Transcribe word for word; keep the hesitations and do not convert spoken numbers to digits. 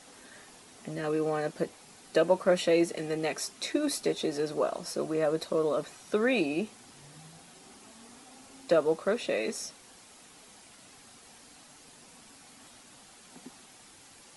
And now we want to put double crochets in the next two stitches as well. So we have a total of three double crochets.